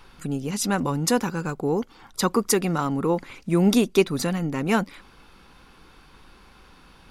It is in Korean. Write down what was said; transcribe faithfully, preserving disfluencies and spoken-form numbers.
분위기. 하지만 먼저 다가가고 적극적인 마음으로 용기 있게 도전한다면